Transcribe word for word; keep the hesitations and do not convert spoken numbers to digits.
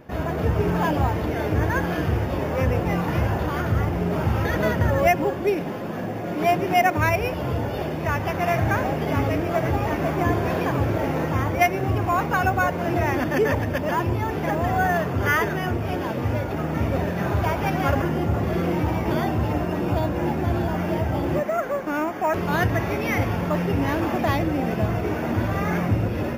ये भुप्पी, ये भी मेरा भाई चाचा का लड़का, चाचा की ये भी मुझे बहुत सालों बाद मिल रहा है। आज मैं उनके हाँ और बच्चे नहीं आए, बच्चे मैं उनको टाइम नहीं मिला।